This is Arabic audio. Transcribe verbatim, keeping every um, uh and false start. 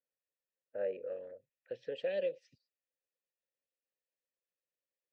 أيوه، بس مش عارف.